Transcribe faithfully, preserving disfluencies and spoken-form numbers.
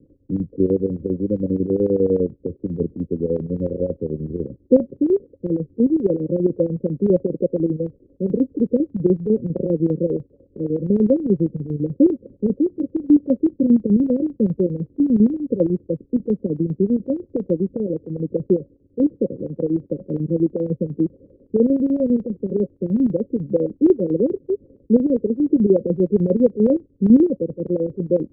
Il chiede in qualcuno maniere che si invertito che non è rato de ninguna. Tot és a l'estudi de la ràdio que sentia per Catalunya. Enric Tricàs des de Ràdio Reus. A Vermella, Musica Població. Aquí per fer discussió trenta mil hores d'antena, cinc mil entrevistes i que s'ha vint-i-vuit anys que s'addica a la comunicació. És per a l'entrevista a la ràdio que vam sentir. I en un dia en què parlem de futbol i del Barça, nosaltres hem convidat a Joaquim Maria Puyol no per parlar de futbol,